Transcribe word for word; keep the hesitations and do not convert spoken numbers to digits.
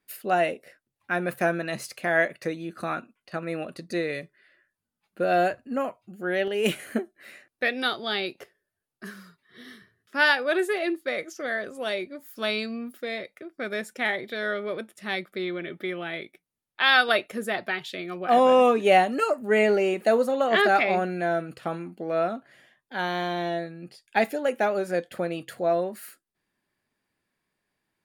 like, I'm a feminist character, you can't tell me what to do. But not really. But not like... What is it in fics where it's like flame fic for this character, or what would the tag be when it'd be like, ah, uh, like Cosette bashing or whatever? Oh yeah, not really. There was a lot of okay. that on um, Tumblr, and I feel like that was a twenty twelve